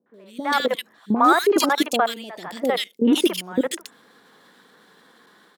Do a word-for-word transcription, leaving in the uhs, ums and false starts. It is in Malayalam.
എല്ലാവരും മാറ്റി മാറ്റി പറയുന്ന കഥകൾ എനിക്ക് മടുത്തു.